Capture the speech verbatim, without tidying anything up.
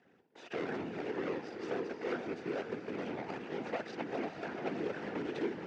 Storing areas, sense of urgency, I think the main one, reflects something that's happening here in the two.